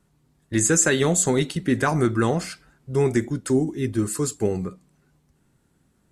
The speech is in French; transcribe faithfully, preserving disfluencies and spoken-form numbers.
Les assaillants sont équipés d'armes blanches, dont des couteaux et de fausses bombes.